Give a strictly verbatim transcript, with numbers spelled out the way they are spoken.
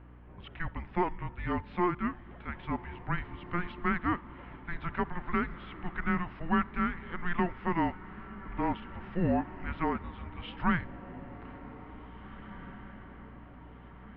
As Cuban Thunder, the outsider, takes up his bravest pacemaker, needs a couple of legs, Bucanero Fuerte, Henry Longfellow, and last of the four, Miss Idens in the stream.